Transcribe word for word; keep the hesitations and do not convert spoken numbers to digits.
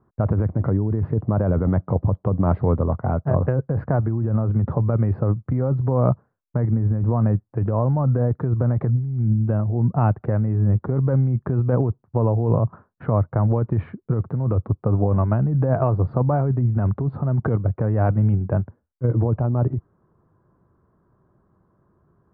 Tehát ezeknek a jó részét már eleve megkaphattad más oldalak által. Ez, ez kb. Ugyanaz, mintha bemész a piacba, megnézni, hogy van egy, egy alma, de közben neked mindenhol át kell nézni körben, míg közben ott valahol a sarkán volt, és rögtön oda tudtad volna menni, de az a szabály, hogy így nem tudsz, hanem körbe kell járni minden. Voltál már itt?